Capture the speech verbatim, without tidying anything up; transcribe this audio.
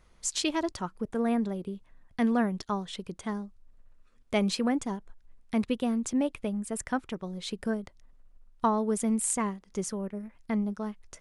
She had a talk with the landlady and learned all she could tell. Then she went up and began to make things as comfortable as she could. All was in sad disorder and neglect.